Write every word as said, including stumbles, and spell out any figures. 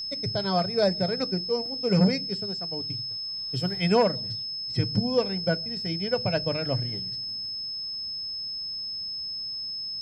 que están arriba del terreno, que todo el mundo los ve, que son de San Bautista, que son enormes. Se pudo reinvertir ese dinero para correr los rieles.